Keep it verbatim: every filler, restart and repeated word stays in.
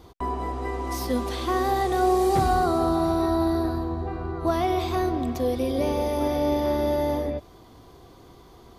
سبحان الله والحمد لله.